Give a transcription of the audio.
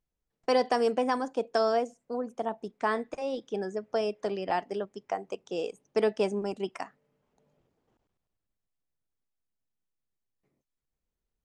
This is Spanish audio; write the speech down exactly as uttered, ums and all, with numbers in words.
pero también pensamos que todo es ultra picante y que no se puede tolerar de lo picante que es, pero que es muy rica.